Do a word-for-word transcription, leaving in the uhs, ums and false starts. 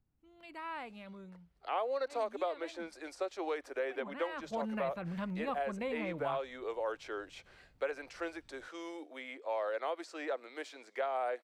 ไม่ได้ไงมึง I want to talk about missions in such a way today that we don't just talk about it as a value of our church, but as intrinsic to who we are. And obviously, I'm the missions guy.